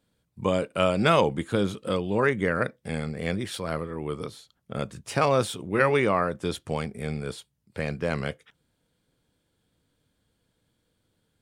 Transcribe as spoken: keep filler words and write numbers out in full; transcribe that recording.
But uh, no, because uh, Laurie Garrett and Andy Slavitt are with us uh, to tell us where we are at this point in this pandemic.